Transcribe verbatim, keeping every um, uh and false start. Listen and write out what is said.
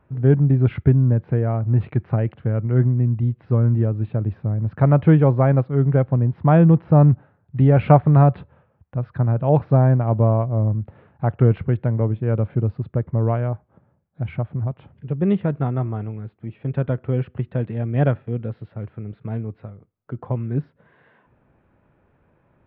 würden diese Spinnennetze ja nicht gezeigt werden. Irgendein Indiz sollen die ja sicherlich sein. Es kann natürlich auch sein, dass irgendwer von den Smile-Nutzern die erschaffen hat. Das kann halt auch sein, aber ähm, aktuell spricht dann, glaube ich, eher dafür, dass das Black Mariah erschaffen hat. Da bin ich halt eine andere Meinung als du. Ich finde halt, aktuell spricht halt eher mehr dafür, dass es halt von einem Smile-Nutzer gekommen ist.